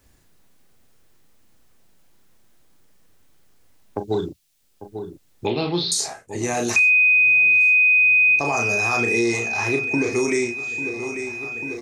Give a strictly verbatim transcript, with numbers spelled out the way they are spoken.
موجود. والله بص، هي ال- طبعا انا هعمل ايه، هجيب كل حلولي